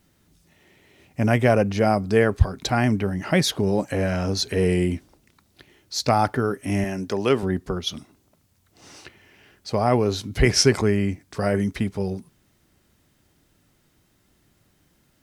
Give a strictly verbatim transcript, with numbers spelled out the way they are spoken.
And I got a job there part-time during high school as a stocker and delivery person. So I was basically driving people